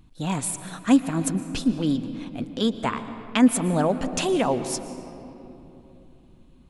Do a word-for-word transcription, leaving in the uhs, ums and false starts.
Yes, I found some peaweed and ate that, and some little potatoes.